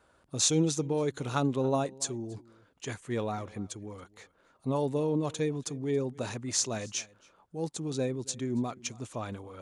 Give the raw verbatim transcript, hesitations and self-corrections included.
As soon as the boy could handle a light tool, Geoffrey allowed him to work, and although not able to wield the heavy sledge, Walter was able to do much of the finer work.